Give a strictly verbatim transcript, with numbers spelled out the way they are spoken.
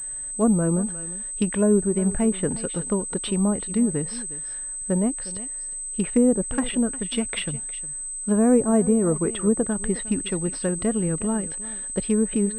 One moment he glowed with impatience at the thought that she might do this. The next he feared a passionate rejection, the very idea of which withered up his future with so deadly a blight that he refused